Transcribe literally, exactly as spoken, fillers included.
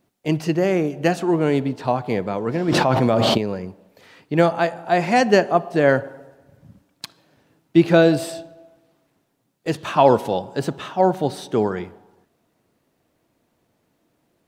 And today, that's what we're going to be talking about. We're going to be talking about healing. You know, I, I had that up there because it's powerful. It's a powerful story.